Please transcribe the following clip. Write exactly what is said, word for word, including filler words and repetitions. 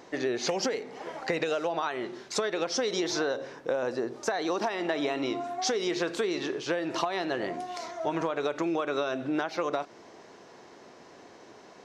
是收税给这个罗马人，所以这个税吏是呃，在犹太人的眼里，税吏是最惹人讨厌的人。我们说这个中国这个那时候的。